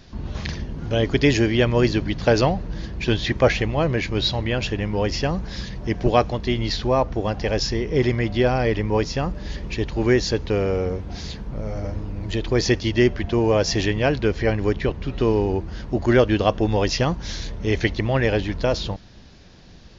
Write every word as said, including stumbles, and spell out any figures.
Ben écoutez, je vis à Maurice depuis treize ans. Je ne suis pas chez moi, mais je me sens bien chez les Mauriciens. Et pour raconter une histoire, pour intéresser et les médias et les Mauriciens, j'ai trouvé cette, euh, euh, j'ai trouvé cette idée plutôt assez géniale de faire une voiture tout au, aux couleurs du drapeau mauricien. Et effectivement, les résultats sont